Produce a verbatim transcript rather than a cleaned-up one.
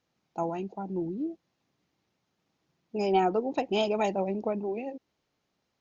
Tàu Anh qua núi. Ngày nào tôi cũng phải nghe cái bài Tàu Anh qua núi ấy.